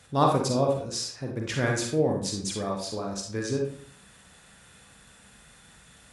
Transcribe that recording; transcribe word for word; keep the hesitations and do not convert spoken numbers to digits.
Moffat's office had been transformed since Ralph's last visit.